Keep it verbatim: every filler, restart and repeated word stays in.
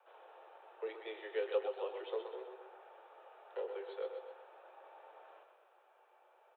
What do you think, you're gonna double clutch or something? I don't think so.